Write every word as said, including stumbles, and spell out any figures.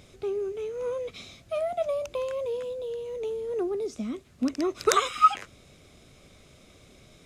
What is that? What? No.